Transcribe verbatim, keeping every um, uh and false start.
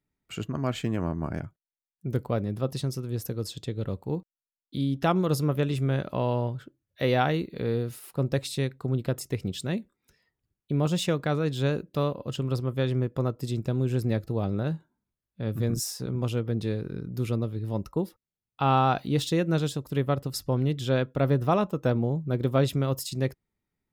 Przecież na Marsie nie ma maja. Dokładnie, dwa tysiące dwudziestego trzeciego roku. I tam rozmawialiśmy o A I w kontekście komunikacji technicznej. I może się okazać, że to, o czym rozmawialiśmy ponad tydzień temu, już jest nieaktualne, więc mhm. może będzie dużo nowych wątków. A jeszcze jedna rzecz, o której warto wspomnieć, że prawie dwa lata temu nagrywaliśmy odcinek